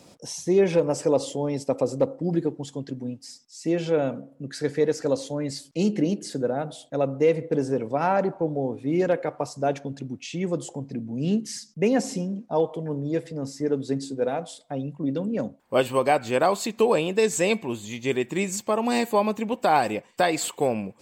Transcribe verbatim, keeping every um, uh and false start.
seja nas relações da Fazenda Pública com os contribuintes, seja no que se refere às relações entre entes federados, ela deve preservar e promover a capacidade contributiva dos contribuintes, bem assim a autonomia financeira dos entes federados, aí incluída a União. O advogado-geral citou ainda exemplos de diretrizes para uma reforma tributária, tais como